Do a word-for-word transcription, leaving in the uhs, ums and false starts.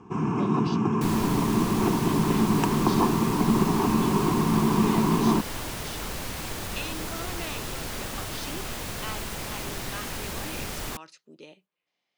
عنوان بخشید از ترین قهرمان اسپارت بوده